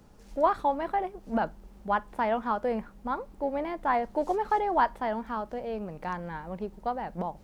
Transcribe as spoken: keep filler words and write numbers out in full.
ว่าเขาไม่ค่อยได้แบบวัดไซส์รองเท้าตัวเองมั้งกูไม่แน่ใจกูก็ไม่ค่อยได้วัดไซส์รองเท้าตัวเองเหมือนกันนะบางทีกูก็แบบบอก